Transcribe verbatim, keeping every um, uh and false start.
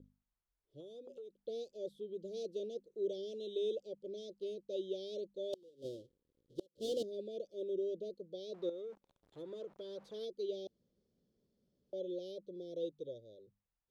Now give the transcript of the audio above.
हम एकटा असुविधाजनक उड़ान लेल अपनाकेँ तैयार क' लेलहुँ। जखन हमर अनुरोधक बादो हमर पाछाँक यात्री हमरा पर लात मारैत रहल।